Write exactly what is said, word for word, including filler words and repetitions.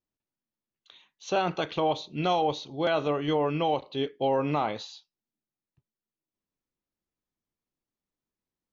Santa Claus knows whether you're naughty or nice.